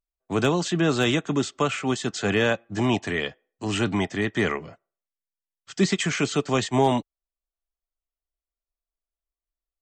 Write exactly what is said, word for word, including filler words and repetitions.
выдавал себя за якобы спасшегося царя Дмитрия, Лжедмитрия Первого. В тысяча шестьсот восьмом